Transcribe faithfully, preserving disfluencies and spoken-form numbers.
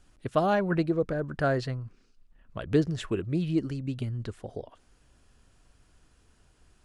If I were to give up advertising, my business would immediately begin to fall off.